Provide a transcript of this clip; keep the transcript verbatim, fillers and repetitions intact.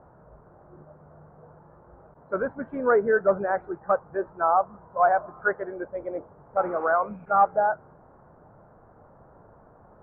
So this machine right here doesn't actually cut this knob, so I have to trick it into thinking it's cutting around knob that.